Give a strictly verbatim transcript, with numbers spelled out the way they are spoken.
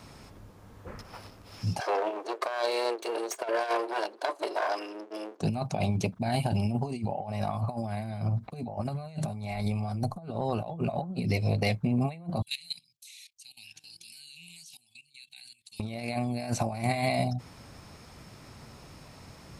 Thường tôi coi trên Instagram hay là TikTok Việt Nam, tụi nó toàn chụp bãi hình phố đi bộ này nọ không à. Phố đi bộ nó có cái tòa nhà gì mà nó có lỗ lỗ lỗ gì đẹp đẹp mấy quán cà phê á. Xong rồi tụi tụi nó đứng xong rồi nó giơ tay lên cười nha răng ra xong rồi ha.